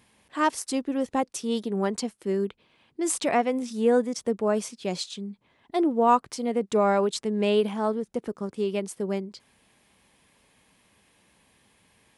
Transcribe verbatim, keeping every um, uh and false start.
Half stupid with fatigue and want of food, Mister Evans yielded to the boy's suggestion and walked to the door which the maid held with difficulty against the wind.